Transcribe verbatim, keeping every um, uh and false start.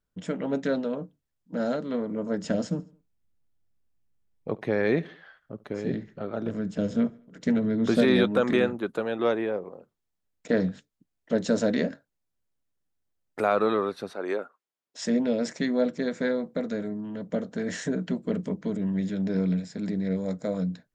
Chorrómetro no. Nada, lo, lo rechazo. Ok, ok, Sí, lo hágale. rechazo porque no me Pues sí, gustaría yo también, mutilar. yo también lo haría, weón. ¿Qué? ¿Rechazaría? Claro, lo rechazaría. Sí, no, es que igual que feo perder una parte de tu cuerpo por un millón de dólares. El dinero va acabando.